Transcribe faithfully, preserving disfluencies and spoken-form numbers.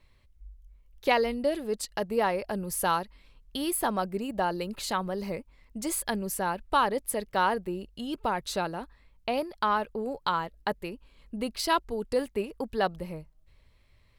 Calendar ਵਿੱਚ ਅਧਿਆਏ ਅਨੁਸਾਰ ਈ ਸਮੱਗਰੀ ਦਾ ਲਿੰਕ ਸ਼ਾਮਲ ਹੈ, ਜਿਸ ਅਨੁਸਾਰ ਭਾਰਤ ਸਰਕਾਰ ਦੇ ਈ ਪਾਠਸ਼ਾਲਾ, ਐੱਨ ਆਰ ਓ ਆਰ ਅਤੇ ਦੀਕਸ਼ਾ ਪੋਰਟਲ ਤੇ ਉਪਲਬਧ ਹੈ।